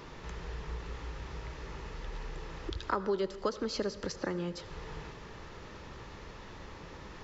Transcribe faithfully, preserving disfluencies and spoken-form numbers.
а будет в космосе распространять